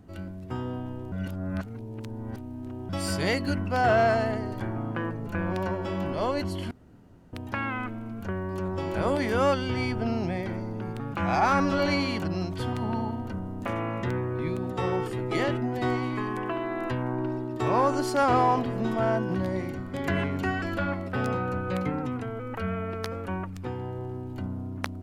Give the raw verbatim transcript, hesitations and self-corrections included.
Say goodbye. Oh, no, it's true. No, you're leaving me. I'm leaving too. You won't forget me or the sound of my name.